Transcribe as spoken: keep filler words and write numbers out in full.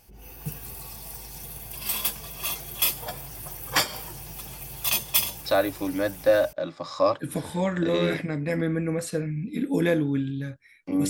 تعريف المادة الفخار. الفخار اللي هو آه، احنا بنعمل منه مثلا القلل وال